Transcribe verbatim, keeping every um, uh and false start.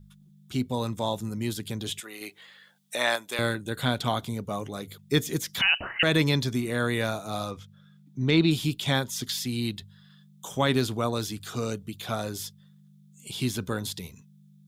people involved in the music industry, and they're they're kind of talking about like it's it's kind of treading into the area of maybe he can't succeed quite as well as he could because he's a Bernstein.